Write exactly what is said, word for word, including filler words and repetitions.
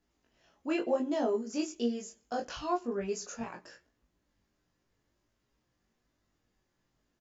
We all know this is a tough racetrack.